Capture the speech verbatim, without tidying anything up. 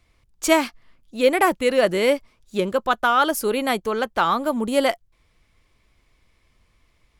ச்சே, என்னடா தெரு அது, எங்க பாத்தாலும் சொறி நாய் தொல்ல தாங்க முடியல.